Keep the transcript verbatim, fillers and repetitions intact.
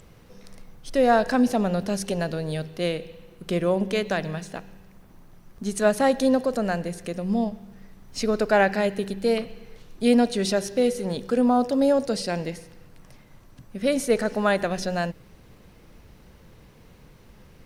人や神様の助けなどによって受ける恩恵とありました。実は最近のことなんですけども、仕事から帰ってきて家の駐車スペースに車を止めようとしたんです。フェンスで囲まれた場所なんで